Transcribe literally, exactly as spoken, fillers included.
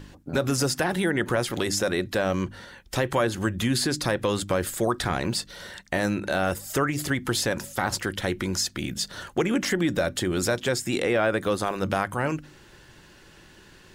Now, there's a stat here in your press release that it um, Typewise reduces typos by four times and uh, thirty-three percent faster typing speeds. What do you attribute that to? Is that just the A I that goes on in the background?